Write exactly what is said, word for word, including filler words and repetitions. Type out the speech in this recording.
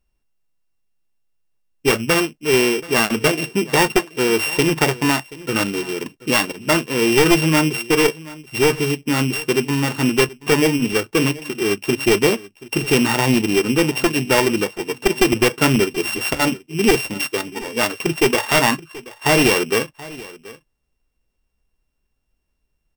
Ya ben e, yani ben iki daha çok e, senin tarafına önem veriyorum. Yani ben e, jeoloji mühendisleri, jeofizik mühendisleri bunlar hani deprem olmayacak demek e, Türkiye'de, Türkiye'nin herhangi bir yerinde bu çok iddialı bir laf olur. Türkiye bir deprem bölgesi. Sen biliyorsun işte yani bunu. Yani Türkiye'de her an, her yerde, her yerde